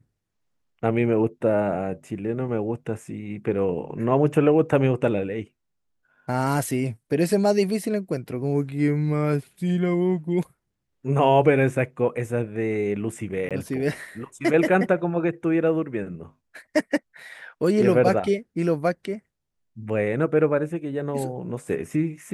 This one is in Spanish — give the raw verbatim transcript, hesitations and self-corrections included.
A mí me gusta chileno, me gusta sí, pero no a muchos les gusta, a mí me gusta la ley. Ah, sí, pero ese es más difícil encuentro, como que más sílabo. No, pero esa es, co- esa es de Lucibel, Lucibel. po. Lucibel canta como que estuviera durmiendo. Oye, ¿y Y es los verdad. Vázquez? ¿Y los Vázquez? Bueno, pero parece que ya Eso, no, no sé. Sí, sí